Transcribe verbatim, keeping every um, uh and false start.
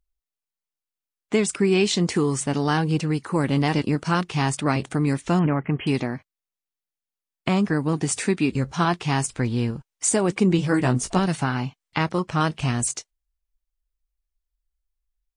There's creation tools that allow you to record and edit your podcast right from your phone or computer. Anchor will distribute your podcast for you, so it can be heard on Spotify, Apple Podcast,